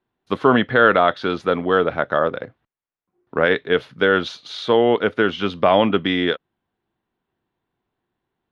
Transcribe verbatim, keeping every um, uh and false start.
The Fermi paradox is then where the heck are they, right? If there's so, if there's just bound to be